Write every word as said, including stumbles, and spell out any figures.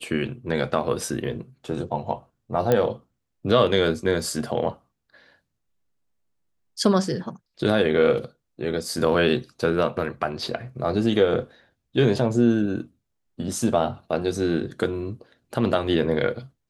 去那个道和寺里面就是画画。然后它有，你知道有那个那个石头吗？什么石头？就是它有一个有一个石头会就是让让你搬起来，然后就是一个有点像是仪式吧，反正就是跟他们当地的那个。